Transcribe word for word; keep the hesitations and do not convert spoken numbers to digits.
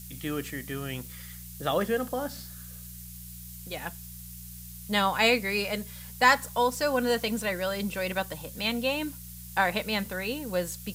you do what you're doing has always been a plus. Yeah. No, I agree. And that's also one of the things that I really enjoyed about the Hitman game, or Hitman three, was